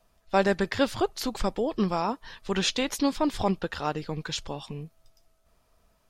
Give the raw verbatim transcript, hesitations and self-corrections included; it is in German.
Weil der Begriff Rückzug verboten war, wurde stets nur von Frontbegradigung gesprochen.